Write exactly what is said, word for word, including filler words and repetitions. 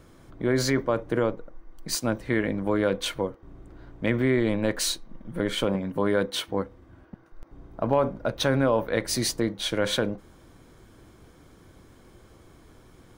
U I Z Patriot is not here in Voyage four. Maybe next version in Voyage four. About a channel of X C stage Russian.